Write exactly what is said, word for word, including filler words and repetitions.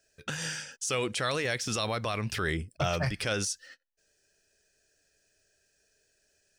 So Charlie X is on my bottom three uh, okay. because